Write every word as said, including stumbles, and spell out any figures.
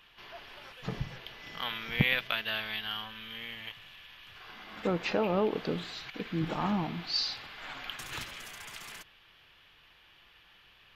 I'm mad if I die right now. I'm mad. Bro, chill out with those freaking bombs.